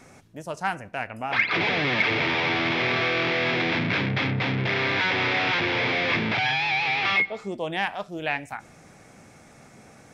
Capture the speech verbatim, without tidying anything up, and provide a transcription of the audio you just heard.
distortion เสียงแตกกันบ้างก็คือตัวนี้ก็คือแรงสั่น